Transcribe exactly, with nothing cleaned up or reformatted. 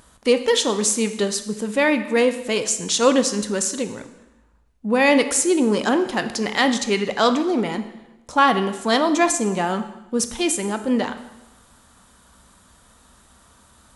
The official received us with a very grave face and showed us into a sitting room, where an exceedingly unkempt and agitated elderly man, clad in a flannel dressing gown, was pacing up and down.